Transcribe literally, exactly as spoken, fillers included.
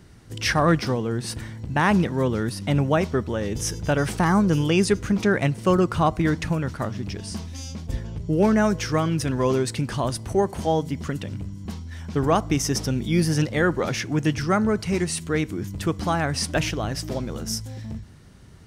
charge rollers, magnet rollers, and wiper blades that are found in laser printer and photocopier toner cartridges. Worn-out drums and rollers can cause poor quality printing. The Rotby system uses an airbrush with a drum rotator spray booth to apply our specialized formulas.